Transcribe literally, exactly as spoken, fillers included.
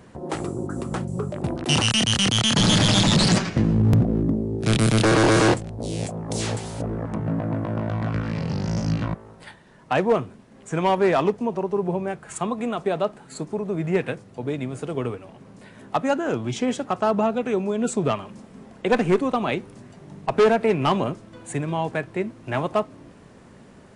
අයිබෝන් සිනමාවේ අලුත්ම තොරතුරු බොහොමයක් සමගින් අපි අදත් සුපුරුදු විදිහට ඔබේ නිවසට ගොඩ වෙනවා. අපි අද විශේෂ කතා බහකට යමු වෙන සූදානම්. ඒකට හේතුව තමයි අපේ රටේ නම සිනමාව පැත්තෙන් නැවතත්